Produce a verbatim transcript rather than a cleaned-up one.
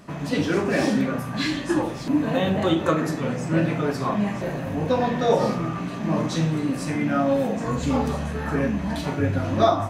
にせんじゅうろくねんのにがつそうえっといっかげつぐらいですね。いっかげつはもともとうちにセミナーを受けに来てくれたのが